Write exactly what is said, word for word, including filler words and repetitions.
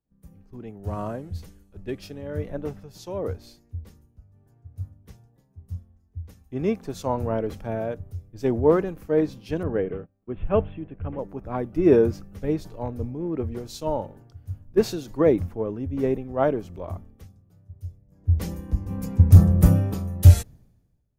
including rhymes, a dictionary, and a thesaurus. Unique to Songwriter's Pad is a word and phrase generator which helps you to come up with ideas based on the mood of your song. This is great for alleviating writer's block.